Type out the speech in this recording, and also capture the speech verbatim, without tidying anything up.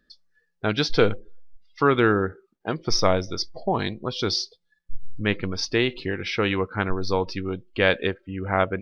Now, just to further emphasize this point, let's just make a mistake here to show you what kind of result you would get if you have an